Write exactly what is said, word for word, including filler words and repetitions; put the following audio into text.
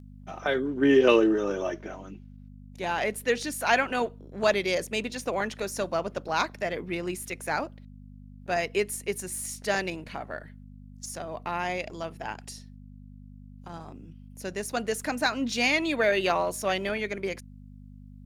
I really, really like that one. Yeah, it's there's just I don't know what it is. Maybe just the orange goes so well with the black that it really sticks out. But it's it's a stunning cover. So I love that. Um, so this one, this comes out in January, y'all. So I know you're going to be excited.